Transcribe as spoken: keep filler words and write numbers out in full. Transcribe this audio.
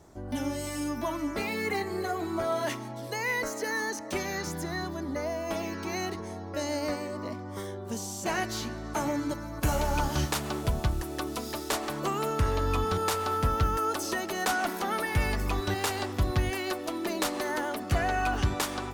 No, you won't need it no more. Let's just kiss till we're naked, baby. Versace on the floor. Ooh, take it off for me, for me, for me, for me now, girl.